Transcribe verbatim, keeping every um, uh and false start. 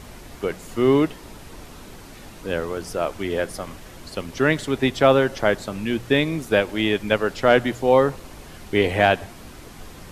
good food. There was uh, we had some some drinks with each other, tried some new things that we had never tried before. We had